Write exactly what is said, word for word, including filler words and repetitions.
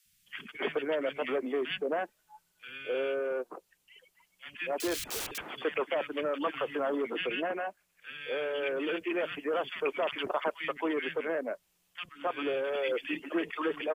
Brunello قبل بعدين التوسعات من المنطقة الصناعية بفرنانة، الانطلاق في دراسة التوسعات لمساحات التقوية بفرنانة قبل في بداية ولاية